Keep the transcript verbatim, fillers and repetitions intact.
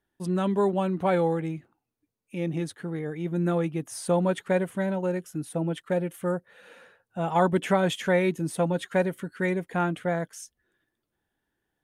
Number one priority in his career, even though he gets so much credit for analytics and so much credit for uh, arbitrage trades and so much credit for creative contracts.